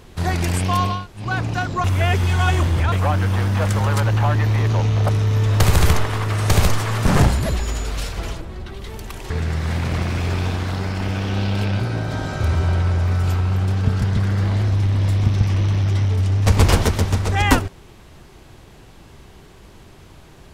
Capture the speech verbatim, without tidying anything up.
Taking small arms left and right. Yeah, here are you? Yep. Roger, two. Just deliver the target vehicle.